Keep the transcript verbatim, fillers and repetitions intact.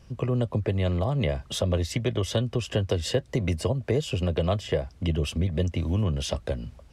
Ang coluna companhia Lania sa marisibe doscientos treinta y siete bilhões pesos na ganansya di dos mil veintiuno na sakan.